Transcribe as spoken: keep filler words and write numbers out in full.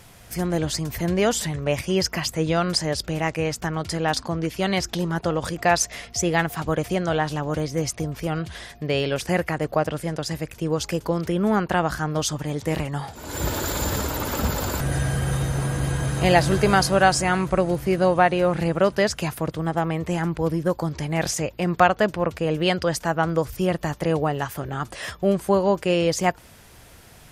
De los incendios en Begís, Castellón, se espera que esta noche las condiciones climatológicas sigan favoreciendo las labores de extinción de los cerca de cuatrocientos efectivos que continúan trabajando sobre el terreno. En las últimas horas se han producido varios rebrotes que afortunadamente han podido contenerse, en parte porque el viento está dando cierta tregua en la zona. Un fuego que se ha